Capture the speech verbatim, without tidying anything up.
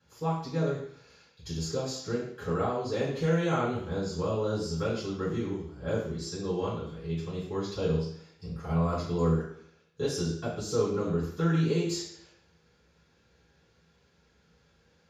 flock together to discuss, drink, carouse, and carry on, as well as eventually review every single one of A twenty-four's titles in chronological order. This is episode number thirty-eight.